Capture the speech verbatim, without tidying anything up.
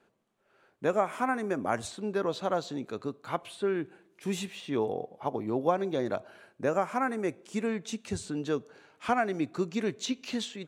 내가 하나님의 말씀대로 살았으니까 그 값을 주십시오 하고 요구하는 게 아니라 내가 하나님의 길을 지켰은즉 하나님이 그 길을 지킬 수